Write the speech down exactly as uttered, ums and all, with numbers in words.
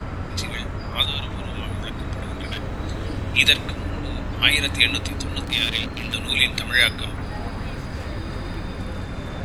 ஆதாரபூர்வமாக விளக்கப்படுகின்றன. இதற்கு முன்பு ஆயிரத்தி எண்ணூற்றி தொண்ணூற்றி ஆறில் இந்த நூலின் தமிழாக்கம்